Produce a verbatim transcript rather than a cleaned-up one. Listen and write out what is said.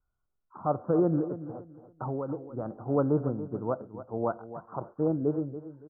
حرفيا ل- هو ل- يعني هو ليفنج دلوقتي، هو حرفيا ليفنج